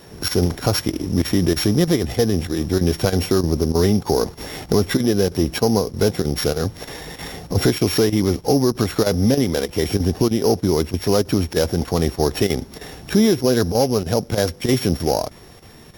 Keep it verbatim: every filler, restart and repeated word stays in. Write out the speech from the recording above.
Wilson Kuski received a significant head injury during his time served with the Marine Corps and was treated at the Toma Veterans Center. Officials say he was overprescribed many medications, including opioids, which led to his death in twenty fourteen. Two years later, Baldwin helped pass Jason's Law,